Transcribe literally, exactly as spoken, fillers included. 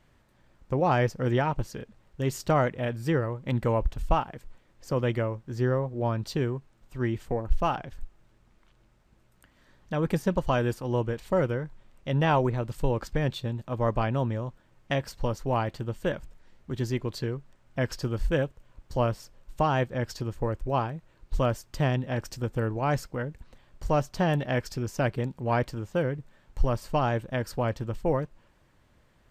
The y's are the opposite. They start at zero and go up to five. So they go zero, one, two, three, four, five. Now we can simplify this a little bit further, and now we have the full expansion of our binomial x plus y to the fifth, which is equal to x to the fifth plus five x to the fourth y plus ten x to the third y squared plus ten x to the second y to the third plus five x y to the fourth